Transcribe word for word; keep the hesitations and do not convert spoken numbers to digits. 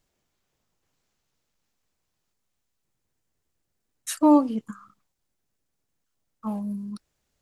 추억이다. 어,